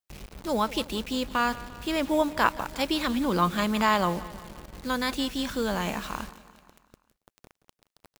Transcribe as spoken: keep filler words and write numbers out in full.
หนูว่าผิดที่พี่ป้าพี่เป็นผู้กำกับอะถ้าพี่ทำให้หนูร้องไห้ไม่ได้แล้วแล้วหน้าที่พี่คืออะไรอะคะ